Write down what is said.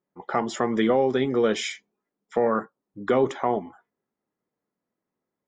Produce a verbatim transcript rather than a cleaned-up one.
comes from the Old English for "goat home".